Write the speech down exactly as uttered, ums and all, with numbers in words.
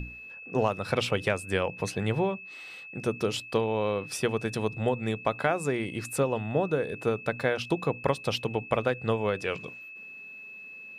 Ладно, хорошо, я сделал после него. Это то, что все вот эти вот модные показы и в целом мода — это такая штука просто, чтобы продать новую одежду.